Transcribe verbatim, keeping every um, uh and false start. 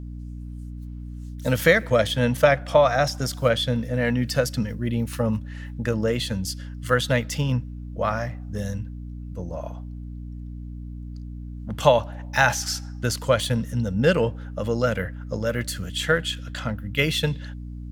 And a fair question. In fact, Paul asked this question in our New Testament reading from Galatians, verse nineteen. Why then the law? Well, Paul asks this question in the middle of a letter, a letter to a church, a congregation,